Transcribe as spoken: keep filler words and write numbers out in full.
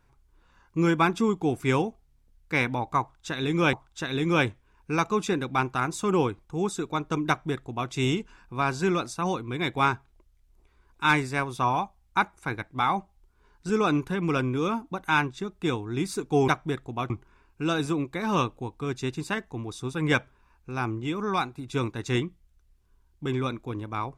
Người bán chui cổ phiếu, kẻ bỏ cọc chạy lấy người, chạy lấy người là câu chuyện được bàn tán sôi nổi, thu hút sự quan tâm đặc biệt của báo chí và dư luận xã hội mấy ngày qua. Ai gieo gió, ắt phải gặt bão. Dư luận thêm một lần nữa bất an trước kiểu lý sự cù đặc biệt của báo chí, lợi dụng kẽ hở của cơ chế chính sách của một số doanh nghiệp làm nhiễu loạn thị trường tài chính. Bình luận của nhà báo